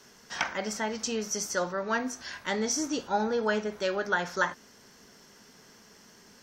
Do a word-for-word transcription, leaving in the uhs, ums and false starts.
I decided to use the silver ones, and this is the only way that they would lie flat.